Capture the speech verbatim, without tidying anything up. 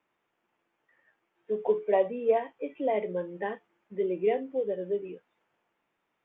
Su cofradía es la Hermandad del Gran Poder de Dios.